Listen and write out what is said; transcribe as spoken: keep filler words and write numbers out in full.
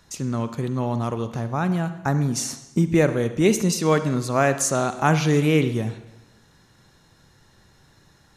коренного народа Тайваня Амис. И первая песня сегодня называется «Ожерелье».